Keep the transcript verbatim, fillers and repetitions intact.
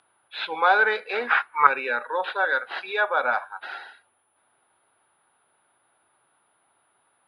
Su madre es María Rosa García Barajas.